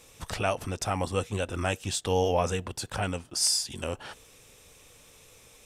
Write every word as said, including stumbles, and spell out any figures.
clout from the time I was working at the Nike store, or I was able to kind of, you know,